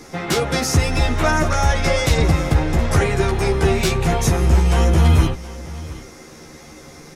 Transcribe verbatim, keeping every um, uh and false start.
We'll be singing para-ye. Pray that we make it to the end of the